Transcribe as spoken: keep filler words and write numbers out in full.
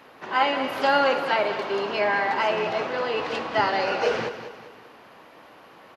I'm so excited to be here. I, I really think that I